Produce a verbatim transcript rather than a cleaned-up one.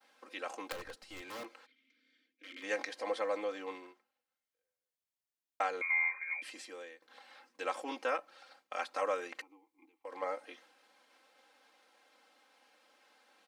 y la Junta de Castilla y León. Dirían que estamos hablando de un al edificio de, de la Junta, hasta ahora dedicado de forma